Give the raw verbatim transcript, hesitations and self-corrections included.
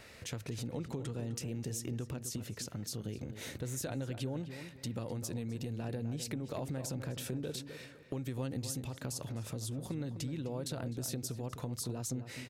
wirtschaftlichen und kulturellen Themen des Indo-Pazifiks anzuregen. Das ist ja eine Region, die bei uns in den Medien leider nicht genug Aufmerksamkeit findet. Und wir wollen in diesem Podcast auch mal versuchen, die Leute ein bisschen zu Wort kommen zu lassen,